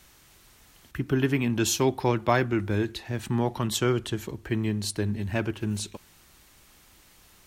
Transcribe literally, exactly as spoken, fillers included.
People living in the so-called Bible Belt have more conservative opinions than inhabitants